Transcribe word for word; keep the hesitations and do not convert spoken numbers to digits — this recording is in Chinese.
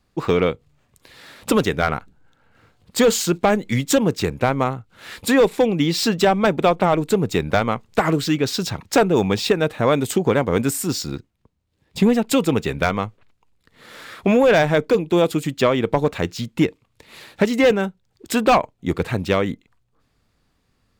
不合了，这么简单啊？只有石斑鱼这么简单吗？只有凤梨世家卖不到大陆这么简单吗？大陆是一个市场，占了我们现在台湾的出口量 百分之四十， 请问一下，就这么简单吗？我们未来还有更多要出去交易的，包括台积电。台积电呢，知道有个碳交易，